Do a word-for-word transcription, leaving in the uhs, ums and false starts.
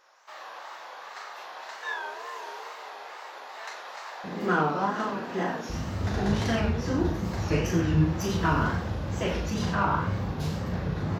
Maurerhauptplatz. Umsteigen zu sechsundfünfzig a, sechzig a.